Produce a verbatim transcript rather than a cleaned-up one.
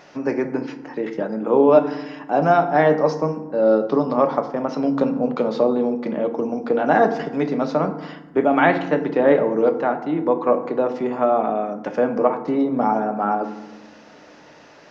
جامدة جدا في التاريخ، يعني اللي هو انا قاعد اصلا آه، طول النهار حرفيا، مثلا ممكن ممكن اصلي، ممكن اكل، ممكن انا قاعد في خدمتي مثلا، بيبقى معايا الكتاب بتاعي او الروايه بتاعتي بقرا كده فيها، آه، انت فاهم، براحتي، مع مع